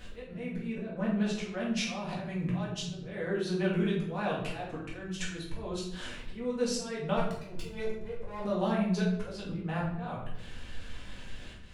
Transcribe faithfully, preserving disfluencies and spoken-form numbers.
It may be that when Mister Renshaw, having dodged the bears and eluded the wildcat, returns to his post, he will decide not to continue on the lines at presently mapped out.